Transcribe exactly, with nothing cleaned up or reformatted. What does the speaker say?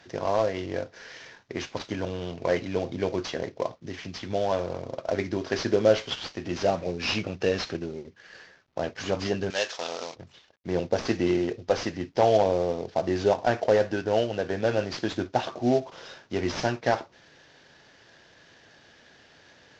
et cetera. Et, euh, et je pense qu'ils l'ont ouais, ils l'ont, ils l'ont retiré, quoi, définitivement, euh, avec d'autres. Et c'est dommage parce que c'était des arbres gigantesques de ouais, plusieurs dizaines de mètres. Euh, mais on passait des, on passait des temps, euh, enfin des heures incroyables dedans. On avait même un espèce de parcours. Il y avait cinq carpes.